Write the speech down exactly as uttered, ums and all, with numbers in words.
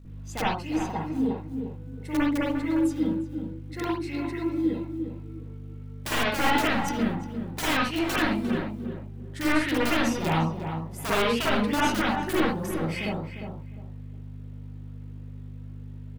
小枝小叶，中根中茎，中枝中叶。百花上茎，大枝大叶，株数大小，随受之下各有所受。